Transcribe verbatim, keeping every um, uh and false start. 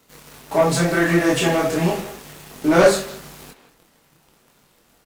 concentrated H N O three plus